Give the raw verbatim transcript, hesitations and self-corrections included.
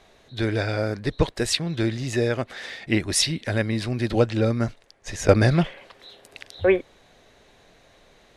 de la déportation de l'Isère et aussi à la Maison des droits de l'homme. C'est ça même? Oui.